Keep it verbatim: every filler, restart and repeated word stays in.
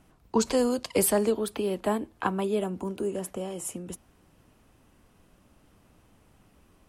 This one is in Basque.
Uste dut esaldi guztietan amaieran puntu idaztea ezinbestekoa dela.